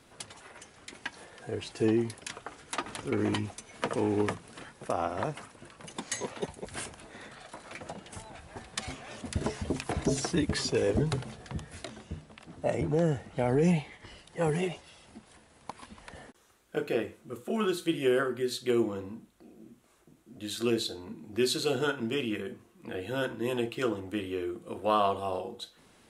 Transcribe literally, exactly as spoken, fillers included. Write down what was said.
There's two, three, four, five, six, seven, eight, nine. Y'all ready? Y'all ready? Okay, before this video ever gets going, just listen. This is a hunting video, a hunting and a killing video of wild hogs.